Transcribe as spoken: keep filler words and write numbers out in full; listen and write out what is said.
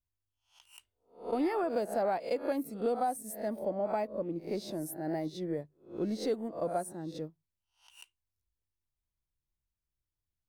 Onye webatara ekwentị Global System for Mobile Communications na Nigeria? Olusegun Obasanjo.